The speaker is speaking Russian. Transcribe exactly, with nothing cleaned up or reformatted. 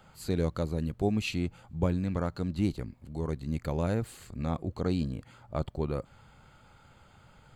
с целью оказания помощи больным раком детям в городе Николаев на Украине, откуда